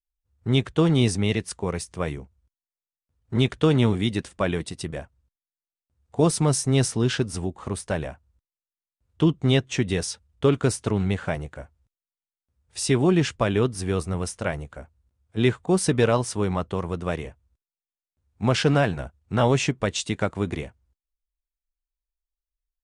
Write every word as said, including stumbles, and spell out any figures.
Никто не измерит скорость твою. Никто не увидит в полете тебя. Космос не слышит звук хрусталя. Тут нет чудес, только струн механика. Всего лишь полет звездного странника. Легко собирал свой мотор во дворе. Машинально, на ощупь почти как в игре.